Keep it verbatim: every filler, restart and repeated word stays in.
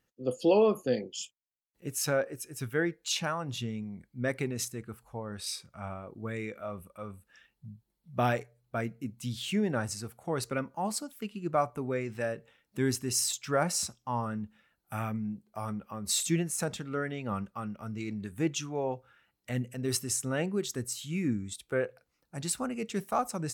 the flow of things. It's a it's it's a very challenging, mechanistic, of course, uh, way of of by by it dehumanizes, of course. But I'm also thinking about the way that there's this stress on um, on on student-centered learning, on on on the individual, and and there's this language that's used. But I just want to get your thoughts on this.